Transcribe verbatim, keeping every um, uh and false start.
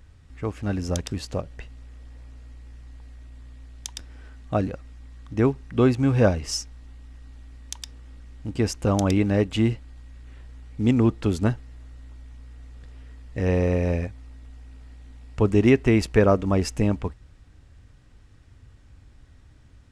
Deixa eu finalizar aqui o stop. Olha, deu dois mil reais. Em questão aí, né, de minutos, né? É, poderia ter esperado mais tempo